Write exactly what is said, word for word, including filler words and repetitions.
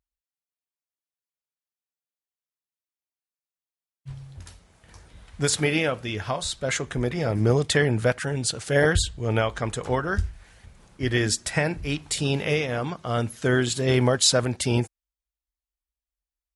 This meeting of the House Special Committee on Military and Veterans Affairs will now come to order. It is ten eighteen a m on Thursday, March seventeenth,